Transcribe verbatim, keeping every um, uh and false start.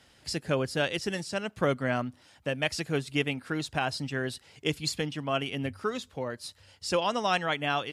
Mexico, it's a it's an incentive program that Mexico is giving cruise passengers if you spend your money in the cruise ports. So on the line right now